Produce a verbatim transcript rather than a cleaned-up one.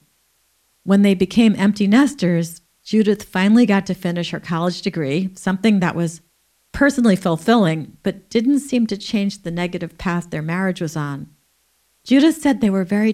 When they became empty nesters, Judith finally got to finish her college degree, something that was personally fulfilling, but didn't seem to change the negative path their marriage was on. Judith said they were very